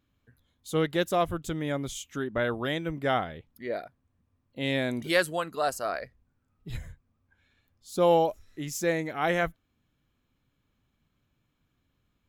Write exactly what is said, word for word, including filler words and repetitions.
So it gets offered to me on the street by a random guy. Yeah. And he has one glass eye. So he's saying I have